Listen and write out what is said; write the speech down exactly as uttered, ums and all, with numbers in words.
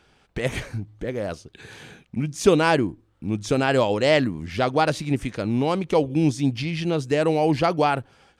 Pega, pega essa. No dicionário, no dicionário Aurélio, jaguara significa nome que alguns indígenas deram ao jaguar,